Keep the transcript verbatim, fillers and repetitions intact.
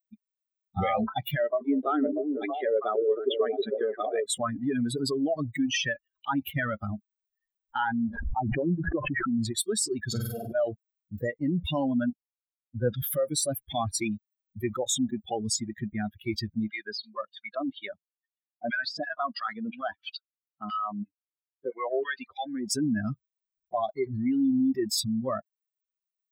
Um, I care about the environment. I care about workers' rights. I care about X, Y. You know, there's, there's a lot of good shit I care about. And I joined the Scottish Greens explicitly because I thought, well, they're in Parliament, they're the furthest left party, they've got some good policy that could be advocated, maybe there's some work to be done here. And then I set about dragging them left. Um, there were already comrades in there, but it really needed some work.